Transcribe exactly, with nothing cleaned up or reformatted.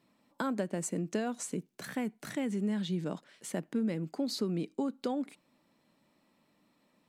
Un data center, c'est très très énergivore. Ça peut même consommer autant